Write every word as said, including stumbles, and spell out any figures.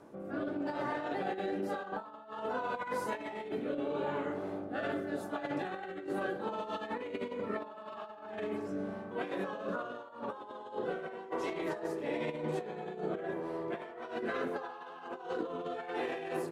From the heavens above our Savior, let the splendors of glory rise. With a humble earth, Jesus came to earth. Heaven and